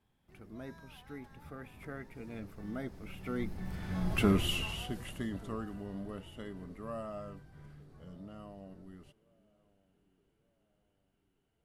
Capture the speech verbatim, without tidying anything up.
To Maple Street, the First Church, and then from Maple Street to sixteen thirty-one West Haven Drive, and now we're